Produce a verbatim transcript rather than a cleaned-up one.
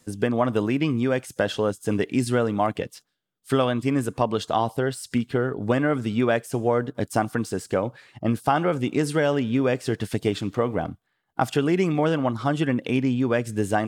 has been one of the leading U X specialists in the Israeli market. Florentin is a published author, speaker, winner of the U X Award at San Francisco, and founder of the Israeli U X Certification Program. After leading more than one hundred eighty U X design